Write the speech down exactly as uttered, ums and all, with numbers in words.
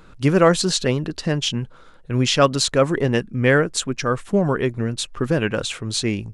Give it our sustained attention, and we shall discover in it merits which our former ignorance prevented us from seeing.